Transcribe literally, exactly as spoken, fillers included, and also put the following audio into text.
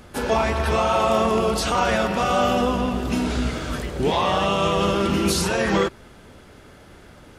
White clouds high above, once they were